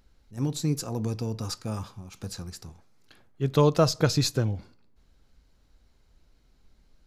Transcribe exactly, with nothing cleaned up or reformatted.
nemocníc, alebo je to otázka špecialistov? Je to otázka systému.